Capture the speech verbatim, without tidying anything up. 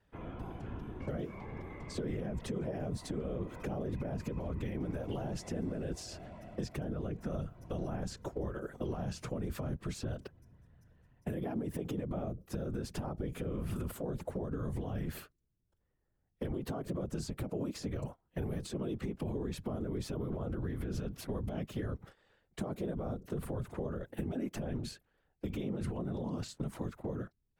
right? So you have two halves to a college basketball game, and that last ten minutes is kind of like the, the last quarter, the last twenty-five percent. And it got me thinking about uh, this topic of the fourth quarter of life. And we talked about this a couple weeks ago, and we had so many people who responded. We said we wanted to revisit, so we're back here talking about the fourth quarter. And many times the game is won and lost in the fourth quarter.